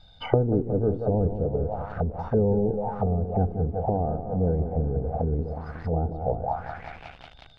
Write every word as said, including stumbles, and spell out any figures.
hardly ever saw each other until uh, Catherine Parr married Henry, Henry's last wife.